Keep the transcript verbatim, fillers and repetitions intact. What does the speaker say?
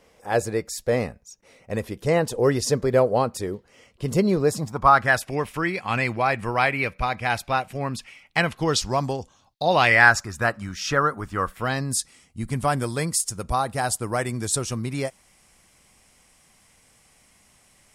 as it expands. And if you can't, or you simply don't want to, continue listening to the podcast for free on a wide variety of podcast platforms and, of course, Rumble. All I ask is that you share it with your friends. You can find the links to the podcast, the writing, the social media